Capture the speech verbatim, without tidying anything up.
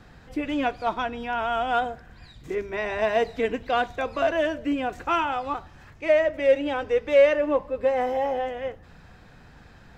चिड़ियां कहानियां दे मैं चिड़का टब्बर दियां खावां के बेरियां दे बेर मुक गए।